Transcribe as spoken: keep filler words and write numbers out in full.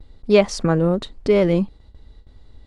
Yes, my lord, dearly.